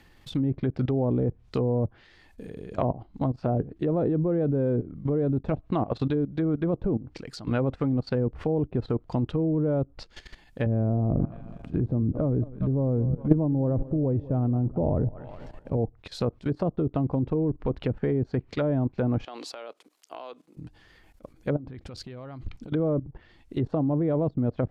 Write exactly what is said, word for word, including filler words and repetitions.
som gick lite dåligt och ja, man så här, jag, var, jag började, började tröttna. Alltså det, det, det var tungt liksom. Jag var tvungen att säga upp folk, jag sa upp kontoret. Eh, liksom, ja, det var, vi var några få i kärnan kvar. Och så att vi satt utan kontor på ett café i Sickla egentligen och kände så här att ja, jag vet inte riktigt vad jag ska göra. Det var i samma veva som jag träffade